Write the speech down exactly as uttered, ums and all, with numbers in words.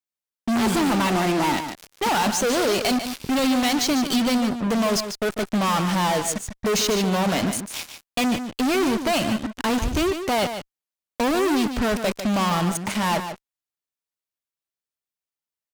That's not how my morning went. No, absolutely. And, you know, you mentioned even the most perfect mom has those shitty moments. And here's the thing. I think that only perfect moms have